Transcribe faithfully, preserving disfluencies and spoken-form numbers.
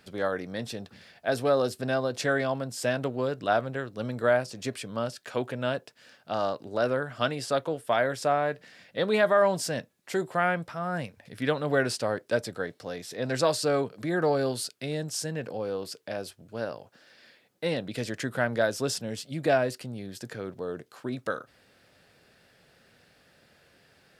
as we already mentioned, as well as vanilla, cherry almond, sandalwood, lavender, lemongrass, Egyptian musk, coconut, uh, leather, honeysuckle, fireside, and we have our own scent, True Crime Pine. If you don't know where to start, that's a great place. And there's also beard oils and scented oils as well. And because you're True Crime Guys listeners, you guys can use the code word CREEPER.